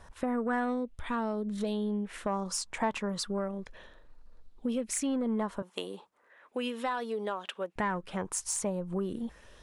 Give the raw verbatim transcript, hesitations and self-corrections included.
Farewell, proud, vain, false, treacherous world. We have seen enough of thee. We value not what thou canst say of we.